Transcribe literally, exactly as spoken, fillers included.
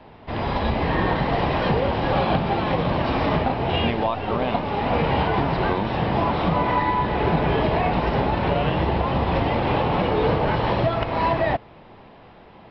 And he walked around. That's cool.